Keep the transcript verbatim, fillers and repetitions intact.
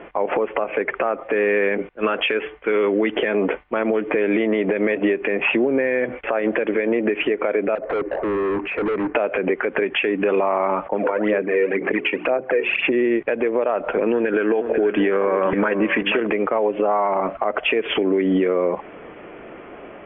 Au fost afectate în acest weekend mai multe linii de medie tensiune. S-a intervenit de fiecare dată cu celeritate de către cei de la compania de electricitate și, e adevărat, în unele locuri mai dificil din cauza accesului